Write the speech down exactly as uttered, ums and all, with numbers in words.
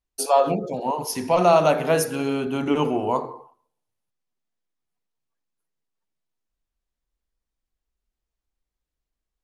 Ça longtemps, hein. C'est pas la, la Grèce de, de l'euro, hein.